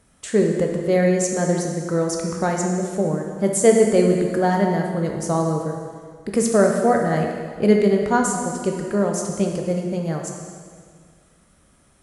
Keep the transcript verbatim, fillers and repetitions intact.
True that the various mothers of the girls comprising the four had said that they would be glad enough when it was all over, because for a fortnight it had been impossible to get the girls to think of anything else.